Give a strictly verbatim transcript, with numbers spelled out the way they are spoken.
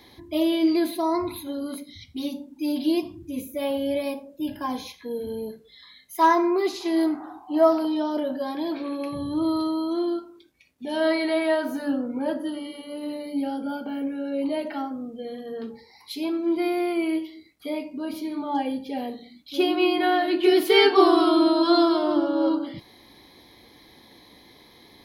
Değildi sonsuz, bitti gitti seyrettik aşkı. Sanmışım yolu yorganı bu, böyle yazılmadı ya da ben öyle kandım. Şimdi tek başımayken kimin öyküsü bu?